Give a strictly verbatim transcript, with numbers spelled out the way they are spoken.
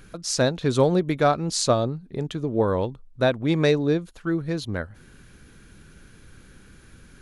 God sent his only begotten Son into the world that we may live through his merit.